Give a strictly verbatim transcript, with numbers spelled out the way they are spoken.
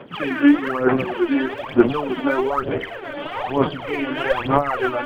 The news network was getting more hard than I